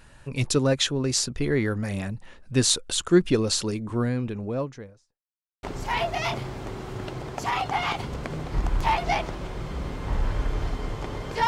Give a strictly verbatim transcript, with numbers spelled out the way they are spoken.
intellectually superior man, this scrupulously groomed and well-dressed. David! David! David!